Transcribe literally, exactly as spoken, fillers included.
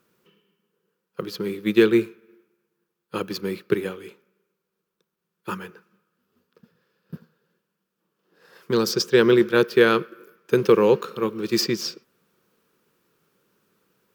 Aby sme ich videli a aby sme ich prijali. Amen. Milé sestry a milí bratia, tento rok, rok dvetisíc